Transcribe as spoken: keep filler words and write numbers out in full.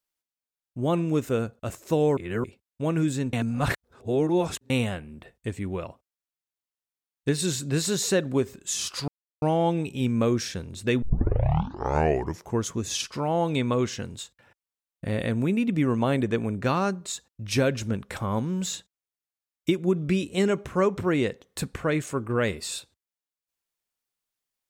one with a authority, one who's in a hand, if you will. This is this is said with strong emotions. They out, of course, with strong emotions. And we need to be reminded that when God's judgment comes, it would be inappropriate to pray for grace.